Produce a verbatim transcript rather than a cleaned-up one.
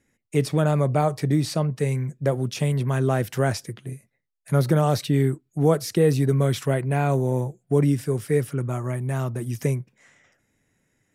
It's when I'm about to do something that will change my life drastically. And I was going to ask you, what scares you the most right now, or what do you feel fearful about right now that you think